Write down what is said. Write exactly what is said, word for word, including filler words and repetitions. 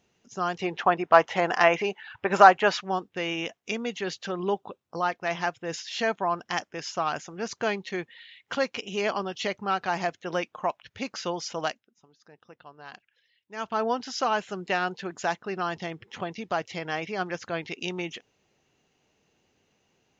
It's nineteen twenty by ten eighty, because I just want the images to look like they have this chevron at this size. So I'm just going to click here on the check mark. I have delete cropped pixels selected, so I'm just going to click on that. Now, if I want to size them down to exactly nineteen twenty by ten eighty, I'm just going to image